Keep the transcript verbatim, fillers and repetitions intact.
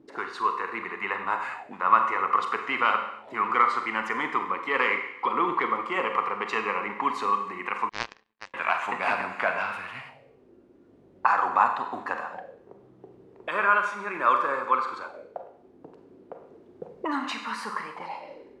Il suo terribile dilemma davanti alla prospettiva di un grosso finanziamento, un banchiere, qualunque banchiere potrebbe cedere all'impulso di trafugare. Trafugare un cadavere? Ha rubato un cadavere. Era la signorina Holt, vuole scusarmi. Non ci posso credere.